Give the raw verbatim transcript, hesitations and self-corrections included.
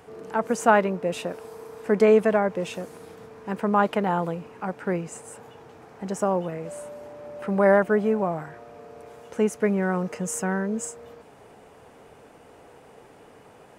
our presiding bishop, for David, our bishop, and for Mike and Allie, our priests. And as always, from wherever you are, please bring your own concerns,